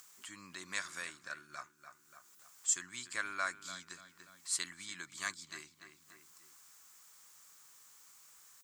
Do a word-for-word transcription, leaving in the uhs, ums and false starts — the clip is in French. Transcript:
une des merveilles d'Allah. Celui qu'Allah guide, c'est lui le bien guidé.